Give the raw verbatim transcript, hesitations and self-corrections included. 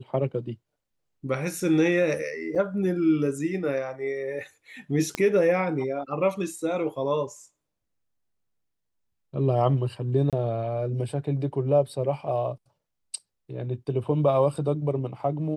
الحركة دي. بحس ان هي يا ابن اللذينه يعني. مش كده يعني، عرفني السعر وخلاص. يلا يا عم خلينا. المشاكل دي كلها بصراحة، يعني التليفون بقى واخد أكبر من حجمه،